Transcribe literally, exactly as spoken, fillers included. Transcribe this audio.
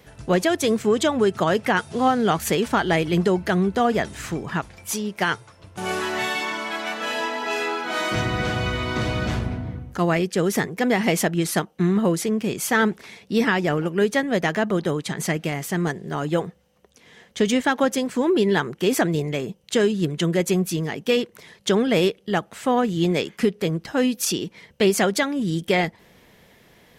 維州政府將會改革安樂死法例，令到更多人符合資格。各位早晨，今日係十月十五號星期三，以下由陸女珍為大家報道詳細嘅新聞內容。隨住法國政府面臨幾十年嚟最嚴重嘅政治危機，總理勒科爾尼決定推遲備受爭議嘅